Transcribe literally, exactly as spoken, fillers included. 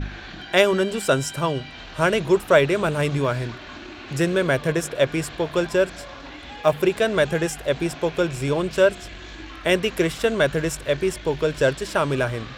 ऐं उन्हनि जूं संस्थाऊं हाणे गुड फ्राइडे मल्हाईंदियूं आहिनि, जिन में Methodist Episcopal church, African Methodist Episcopal Xeon church ऐं दी क्रिश्चियन मेथडिस्ट एपिस्कोपल चर्च शामिल आहिनि।